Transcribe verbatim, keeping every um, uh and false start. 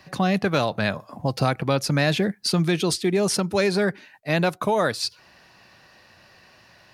client development. We'll talk about some Azure, some Visual Studio, some Blazor, and of course,